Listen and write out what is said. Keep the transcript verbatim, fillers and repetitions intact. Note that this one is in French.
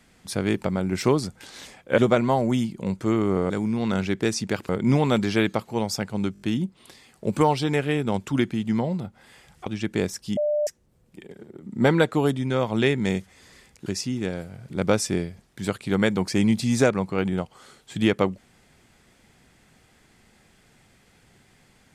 Vous savez, pas mal de choses. Euh, globalement, oui, on peut, euh, là où nous, on a un G P S hyper... Nous, on a déjà les parcours dans cinquante-deux pays. On peut en générer dans tous les pays du monde par du G P S. Qui, euh, même la Corée du Nord l'est, mais précis, euh, là-bas, c'est plusieurs kilomètres, donc c'est inutilisable en Corée du Nord. Je me dis, il n'y a pas